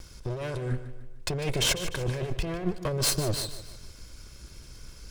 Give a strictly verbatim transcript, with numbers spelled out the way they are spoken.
The ladder, to make a shortcut, had appeared on the sluice.